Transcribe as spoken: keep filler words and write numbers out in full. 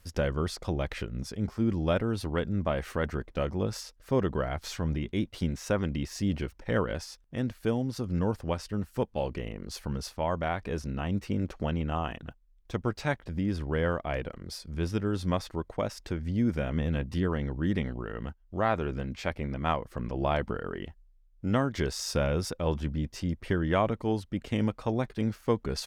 diverse collections include letters written by Frederick Douglass, photographs from the eighteen seventy Siege of Paris, and films of Northwestern football games from as far back as nineteen twenty-nine. To protect these rare items, visitors must request to view them in a Deering reading room rather than checking them out from the library. Nargis says L G B T periodicals became a collecting focus